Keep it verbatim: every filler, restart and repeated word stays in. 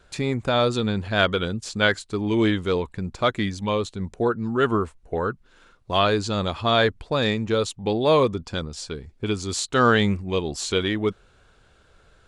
fifteen thousand inhabitants next to Louisville, Kentucky's most important river port, lies on a high plain just below the Tennessee. It is a stirring little city with